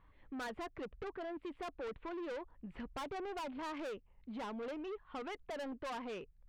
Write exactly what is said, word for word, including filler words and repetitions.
माझा क्रिप्टोकरन्सीचा पोर्टफोलिओ झपाट्याने वाढला आहे, ज्यामुळे मी हवेत तरंगतो आहे.